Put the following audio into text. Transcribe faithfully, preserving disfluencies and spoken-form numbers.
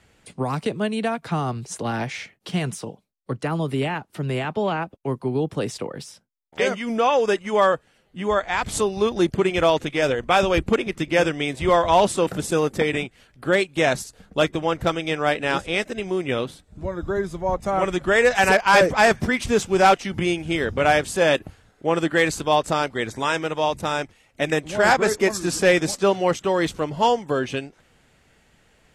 It's rocketmoney.com slash cancel. Or download the app from the Apple app or Google Play stores. And you know that you are you are absolutely putting it all together. And by the way, putting it together means you are also facilitating great guests like the one coming in right now, Anthony Munoz. One of the greatest of all time. One of the greatest, and I, I, I have preached this without you being here, but I have said one of the greatest of all time, greatest lineman of all time. And then one Travis great, gets to say the Still More Stories from Home version.